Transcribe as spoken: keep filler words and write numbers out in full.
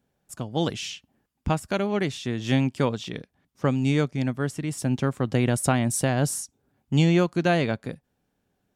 Wolish。パスカル・ウォリッシュ准教授 from New York University Center for Data Science says ニューヨーク大学